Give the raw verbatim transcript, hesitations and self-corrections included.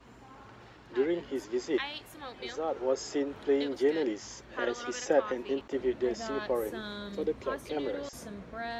During his visit, Azad was seen playing journalist as he sat and interviewed the Singaporean for the club cameras.